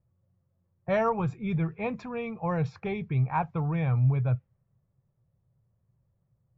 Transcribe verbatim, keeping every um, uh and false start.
Air was either entering or escaping at the rim with a